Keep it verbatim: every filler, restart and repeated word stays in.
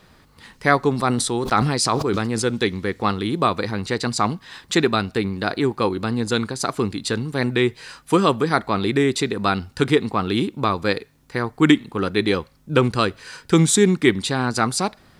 Theo công văn số tám trăm hai mươi sáu của Ủy ban Nhân dân tỉnh về quản lý bảo vệ hàng tre chắn sóng, trên địa bàn tỉnh đã yêu cầu Ủy ban Nhân dân các xã phường thị trấn ven đê phối hợp với hạt quản lý đê trên địa bàn thực hiện quản lý bảo vệ theo quy định của luật đê điều, đồng thời thường xuyên kiểm tra giám sát